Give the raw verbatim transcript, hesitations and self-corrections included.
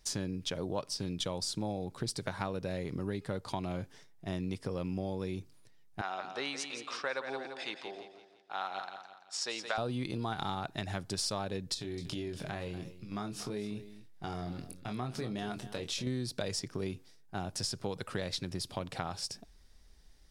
Joe Watson, Joel Small, Christopher Halliday, Mariko Kono, and Nicola Morley. Uh, these incredible people uh, see value in my art and have decided to give a monthly um, a monthly amount that they choose, basically, uh, to support the creation of this podcast.